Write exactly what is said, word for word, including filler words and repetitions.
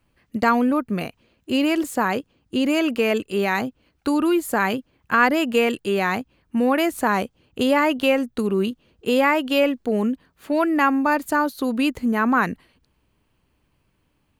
download ᱢᱮ ᱤᱨᱟᱹᱞ ᱥᱟᱭ ᱤᱨᱟᱹᱞ ᱜᱮᱞ ᱮᱭᱟᱭ, ᱛᱩᱨᱩᱭ ᱥᱟᱭ ᱟᱨᱮ ᱜᱮᱞ ᱮᱭᱟᱭ, ᱢᱚᱬᱮ ᱥᱟᱭ ᱮᱭᱟᱭᱜᱮᱞ ᱛᱩᱨᱩᱭ, ᱮᱭᱟᱭᱜᱮᱞ ᱯᱩᱱ ᱯᱷᱚᱱ ᱱᱚᱢᱵᱚᱨ ᱥᱟᱣ ᱥᱩᱵᱤᱫᱷ ᱧᱟᱢᱟᱱ